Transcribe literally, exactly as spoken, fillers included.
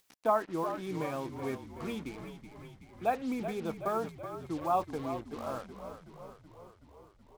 Start your email with greetings. Let me be the first to welcome you to Earth.